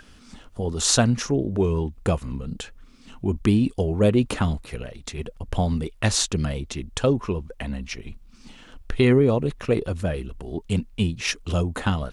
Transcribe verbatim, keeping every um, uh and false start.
for the central world government would be already calculated upon the estimated total of energy periodically available in each locality.